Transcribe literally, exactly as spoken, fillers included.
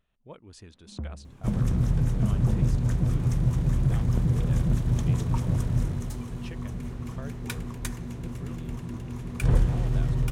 What was his disgust, however, when on tasting the food, he found the dead meat, the chicken, cardboard, the fruit, all that